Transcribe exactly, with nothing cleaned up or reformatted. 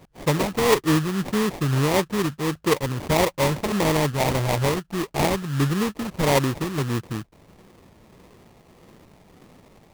समाचार agency Xinhua की report के अनुसार ऐसा माना जा रहा है कि आग बिजली की खराबी से लगी थी।